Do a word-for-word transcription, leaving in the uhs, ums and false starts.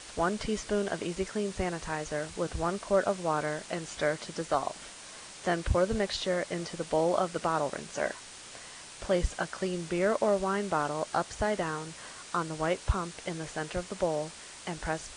one teaspoon of Easy Clean sanitizer with one quart of water and stir to dissolve. Then pour the mixture into the bowl of the bottle rinser. Place a clean beer or wine bottle upside down on the white pump in the center of the bowl and press